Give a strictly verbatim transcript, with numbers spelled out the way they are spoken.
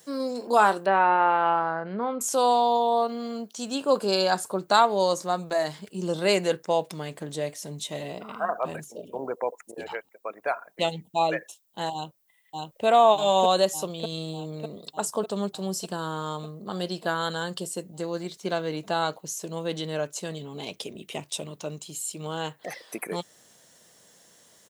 Mhmm, guarda, non so, mhmm, ti dico che ascoltavo s vabbè, il re del pop Michael Jackson, ceh Ah, vabbè, penso quindi comunque pop di una sia certa qualità, sia un quindi beh. cult, eh, eh. Però adesso mi mhmm, ascolto molto musica, mhmm, americana, anche se devo dirti la verità, queste nuove generazioni non è che mi piacciono tantissimo, eh. Eh, ti cre No